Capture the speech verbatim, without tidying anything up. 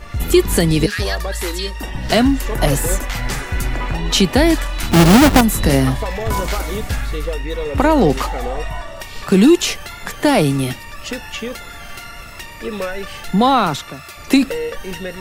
Птица невеста. эм эс. Читает Ирина Панская. Пролог. Ключ к тайне. Машка, ты...